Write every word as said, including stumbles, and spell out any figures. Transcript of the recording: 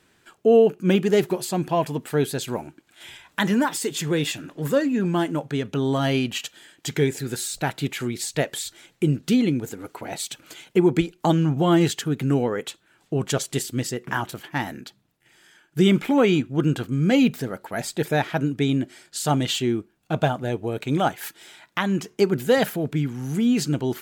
Or maybe they've got some part of the process wrong. And in that situation, although you might not be obliged to go through the statutory steps in dealing with the request, it would be unwise to ignore it or just dismiss it out of hand. The employee wouldn't have made the request if there hadn't been some issue about their working life, and it would therefore be reasonable